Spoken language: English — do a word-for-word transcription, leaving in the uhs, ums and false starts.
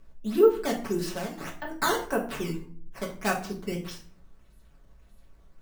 You've got two friends, and I've got two, said Couch Biggs.